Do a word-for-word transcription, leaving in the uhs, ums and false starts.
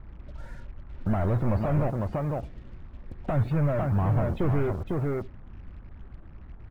买了这么三栋，这么三栋，但是现在麻烦就是就是。